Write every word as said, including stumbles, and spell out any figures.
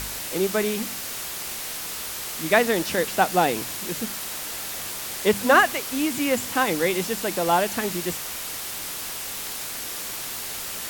Anybody? You guys are in church. Stop lying. This is, it's not the easiest time, right? It's just like a lot of times you just